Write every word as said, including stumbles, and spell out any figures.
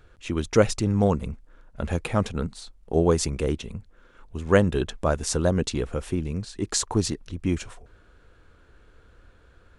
She was dressed in mourning, and her countenance, always engaging, was rendered by the solemnity of her feelings exquisitely beautiful.